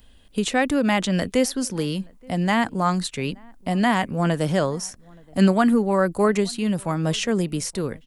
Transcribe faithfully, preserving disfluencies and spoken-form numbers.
He tried to imagine that this was Lee, and that Longstreet, and that one of the Hills, and the one who wore a gorgeous uniform must surely be Stuart.